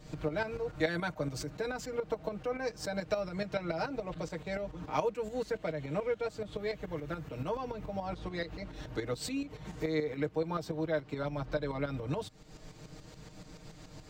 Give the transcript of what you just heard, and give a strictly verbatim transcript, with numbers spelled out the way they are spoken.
controlando, y además cuando se están haciendo estos controles se han estado también trasladando a los pasajeros a otros buses para que no retrasen su viaje, por lo tanto no vamos a incomodar su viaje, pero sí eh, les podemos asegurar que vamos a estar evaluando no